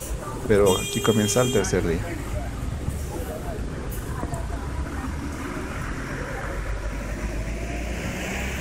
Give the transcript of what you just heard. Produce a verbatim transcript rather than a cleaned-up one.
Pero aquí comienza el tercer día.